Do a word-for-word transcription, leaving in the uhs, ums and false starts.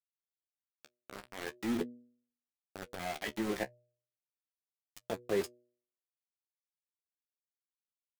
how to do that. But uh, I do have a place